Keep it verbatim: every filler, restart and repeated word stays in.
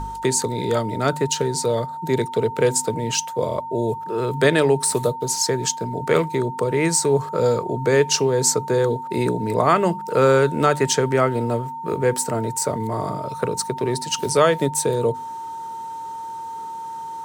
pisali javni natječaj za direktore predstavništva u Beneluxu, dakle sa sjedištem u Belgiji, u Parizu, u Beču, u S A D-u i u Milanu. Natječaj je objavljen na web stranicama Hrvatske turističke zajednice.